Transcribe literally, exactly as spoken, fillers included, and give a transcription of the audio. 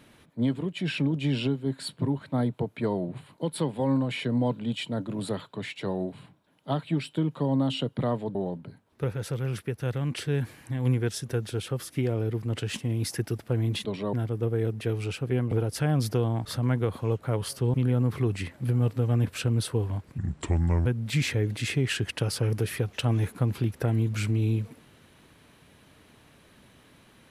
Nie wrócisz ludzi żywych z próchna i popiołów, o co wolno się modlić na gruzach kościołów. Ach, już tylko o nasze prawo byłoby. Profesor Elżbieta Rączy, Uniwersytet Rzeszowski, ale równocześnie Instytut Pamięci Narodowej Oddział w Rzeszowie. Wracając do samego Holokaustu, milionów ludzi wymordowanych przemysłowo. To nawet dzisiaj, w dzisiejszych czasach doświadczanych konfliktami brzmi